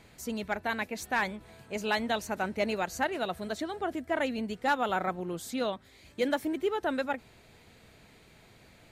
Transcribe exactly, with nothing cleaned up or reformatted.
cinc i, per tant, aquest any és l'any del setantè aniversari de la fundació d'un partit que reivindicava la revolució i, en definitiva, també perquè